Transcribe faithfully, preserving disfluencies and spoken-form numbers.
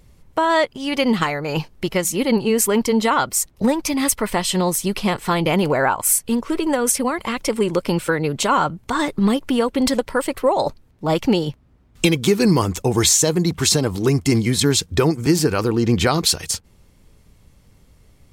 But you didn't hire me because you didn't use LinkedIn Jobs. LinkedIn has professionals you can't find anywhere else, including those who aren't actively looking for a new job, but might be open to the perfect role, like me. In a given month, over seventy percent of LinkedIn users don't visit other leading job sites.